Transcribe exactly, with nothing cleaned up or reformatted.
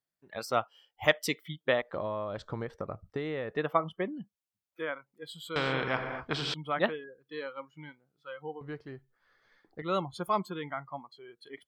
altså haptic feedback og altså komme efter dig. Det, det er da faktisk spændende. Det er det. Jeg synes, øh, ja. jeg synes som sagt, ja. det, det er revolutionerende. Så jeg håber virkelig, jeg glæder mig. Se frem til det engang kommer til, til